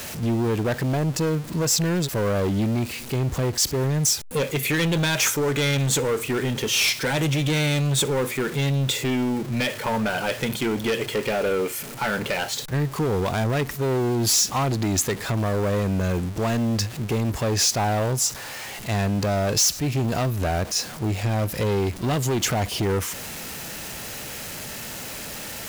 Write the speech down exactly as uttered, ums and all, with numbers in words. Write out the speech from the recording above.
you would recommend to listeners for a unique gameplay experience? If you're into match four games, or if you're into strategy games, or if you're into Met Combat, I think you would get a kick out of Ironcast. Very cool. I like those oddities that come our way in the blend gameplay styles. And uh, speaking of that, we have a lovely track here.